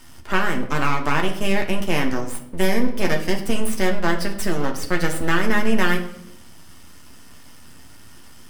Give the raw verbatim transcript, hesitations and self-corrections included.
Prime on our body care and candles. Then get a fifteen stem bunch of tulips for just nine ninety-nine.